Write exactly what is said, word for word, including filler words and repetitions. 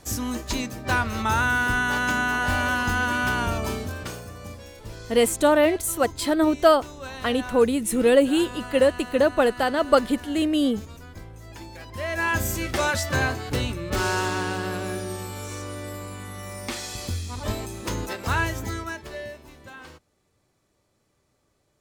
Restaurant स्वच्छ नव्हतं आणि थोडी झुरळही इकडं तिकडं पडताना बघितली मी.